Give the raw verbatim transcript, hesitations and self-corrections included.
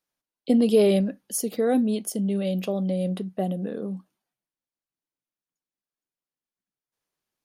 In the game, Sakura meets a new angel named Benomu.